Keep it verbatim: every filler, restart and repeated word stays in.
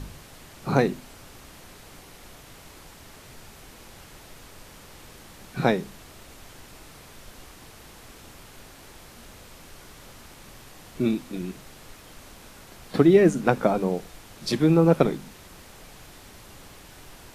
はい。はい。うんうん。とりあえず、なんかあの、自分の中の